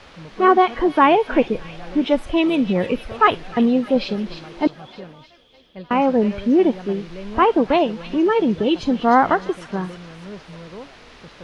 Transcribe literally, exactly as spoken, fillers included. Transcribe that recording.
Now that Keziah Cricket, who just came in here, is quite a musician, and violin beautifully. By the way, we might engage him for our orchestra.